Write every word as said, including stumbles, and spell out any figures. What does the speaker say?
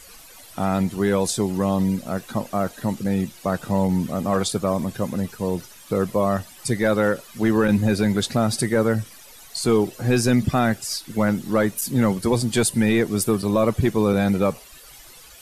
and we also run a, co a company back home, an artist development company called Third Bar. Together, we were in his English class together. So his impact went right, you know, it wasn't just me, it was there was a lot of people that ended up